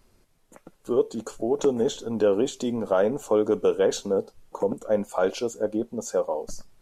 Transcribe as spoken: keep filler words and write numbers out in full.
Wird die Quote nicht in der richtigen Reihenfolge berechnet, kommt ein falsches Ergebnis heraus.